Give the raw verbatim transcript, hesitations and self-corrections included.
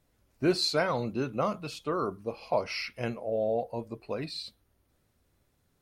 This sound did not disturb the hush and awe of the place.